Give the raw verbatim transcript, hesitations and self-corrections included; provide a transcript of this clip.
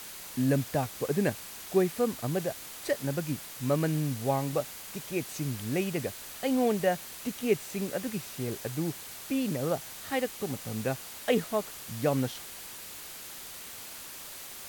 ꯂꯝꯇꯥꯛꯄ ꯑꯗꯨꯅ ꯀꯣꯏꯐꯝ ꯑꯃꯗ ꯆꯠꯅꯕꯒꯤ ꯃꯃꯟ ꯋꯥꯡꯕ ꯇꯤꯀꯦꯠꯁꯤꯡ ꯂꯩꯔꯒ ꯑꯩꯉꯣꯟꯗ ꯇꯤꯀꯦꯠꯁꯤꯡ ꯑꯗꯨꯒꯤ ꯁꯦꯜ ꯑꯗꯨ ꯄꯤꯅꯕ ꯍꯥꯏꯔꯛꯄ ꯃꯇꯝꯗ ꯑꯩꯍꯥꯛ ꯌꯥꯝꯅ ꯁꯥꯎꯈꯤ ꯫